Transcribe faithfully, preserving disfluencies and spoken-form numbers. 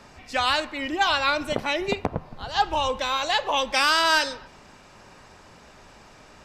चार पीढ़ियां आराम से खाएंगी। अरे भौकाल है भौकाल।